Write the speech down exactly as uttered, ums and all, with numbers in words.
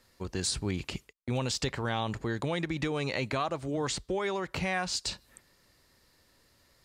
this week. If you want to stick around, we're going to be doing a God of War spoiler cast.